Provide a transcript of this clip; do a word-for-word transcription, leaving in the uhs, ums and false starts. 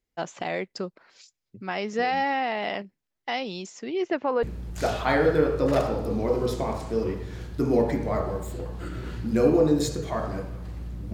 Tá certo. Mas Yeah. é, é isso. E você falou. The higher the, the level, the more the responsibility, the more people I work for. No one in this department